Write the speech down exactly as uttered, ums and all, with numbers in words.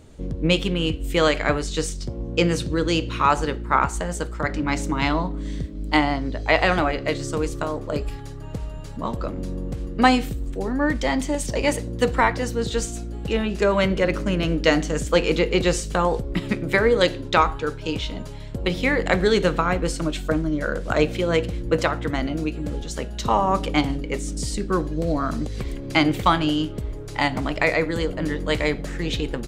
making me feel like I was just in this really positive process of correcting my smile. And I, I don't know, I, I just always felt like welcome. My former dentist, I guess the practice was just, you know, you go in, get a cleaning dentist. Like it, it just felt very like doctor-patient. But here, I really, the vibe is so much friendlier. I feel like with Doctor Menon, we can really just like talk, and it's super warm and funny. And I'm like, I, I really under, like, I appreciate the